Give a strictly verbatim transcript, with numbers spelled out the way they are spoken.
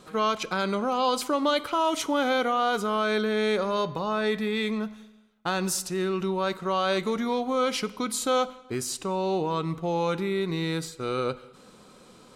scratch and rouse from my couch where as I lay abiding. And still do I cry, good your worship, good sir, bestow on poor Dionysus